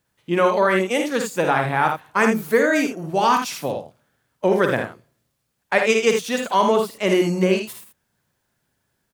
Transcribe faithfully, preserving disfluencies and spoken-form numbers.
you know, or an interest that I have, I'm very watchful over them. I, it's just almost an innate